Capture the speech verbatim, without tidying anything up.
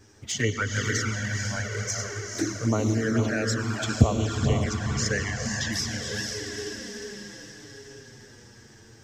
each shape I've never seen anything like this. Reminds me of the castle which is probably the king is going to say when she sees it.